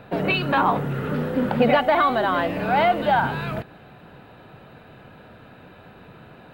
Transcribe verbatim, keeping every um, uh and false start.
Seatbelt. He's got the helmet on. Revved up.